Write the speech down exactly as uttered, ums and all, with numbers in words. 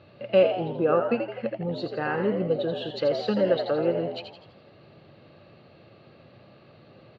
È il biopic musicale di maggior successo nella storia del cinema.